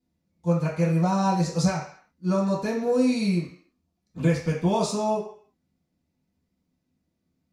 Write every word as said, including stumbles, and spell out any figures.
contra qué rivales, o sea, lo noté muy respetuoso.